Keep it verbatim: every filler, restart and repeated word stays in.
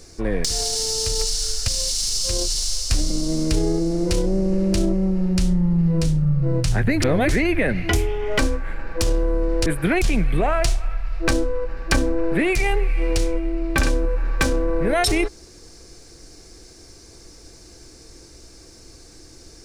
เลยI think I'm a vegan. Is drinking blood vegan? You're not eating